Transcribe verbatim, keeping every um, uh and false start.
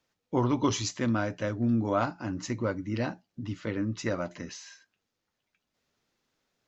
Orduko sistema eta egungoa antzekoak dira diferentzia batez.